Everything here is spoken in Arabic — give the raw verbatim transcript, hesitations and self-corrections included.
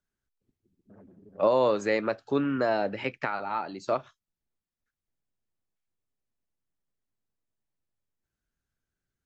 اه، زي ما تكون آه، ضحكت على عقلي، صح؟